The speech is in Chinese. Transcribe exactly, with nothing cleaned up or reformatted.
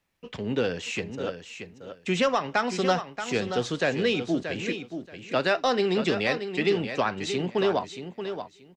同的选择。九仙网当时呢选择是在内部培训，早在二零零九年决定转型互联网。